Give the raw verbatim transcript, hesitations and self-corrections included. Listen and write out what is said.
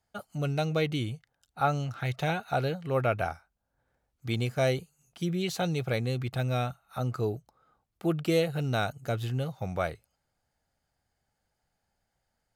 मोनदांबायदि आं हायथा आरो लदादा, बिनिखाय गिबि साननिफ्रायनो बिथाङा आंखौ पुड्गे होनना गाबज्रिनो हमबाय।